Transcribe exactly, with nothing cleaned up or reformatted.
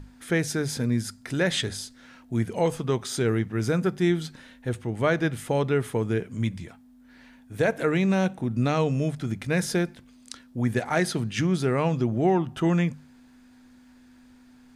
faces and his clashes with Orthodox uh, representatives have provided fodder for the media. That arena could now move to the Knesset, with the eyes of Jews around the world turning